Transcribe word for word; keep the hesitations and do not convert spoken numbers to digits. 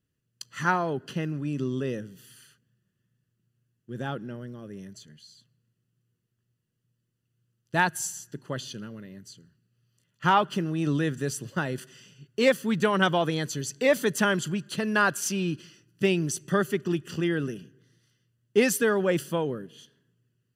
How can we live without knowing all the answers? That's the question I want to answer. How can we live this life if we don't have all the answers? If at times we cannot see things perfectly clearly? Is there a way forward?